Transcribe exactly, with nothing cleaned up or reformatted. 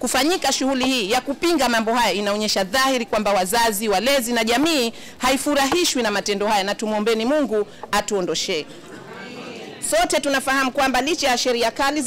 Kufanyika shughuli hii ya kupinga mambo haya inaonyesha dhahiri kwamba wazazi, walezi na jamii haifurahishwi na matendo haya, na tumuombeni Mungu atuondoshee. Sote tunafahamu kwamba licha ya sheria kali